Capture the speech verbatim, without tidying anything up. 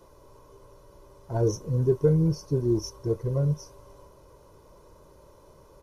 As independent studies document.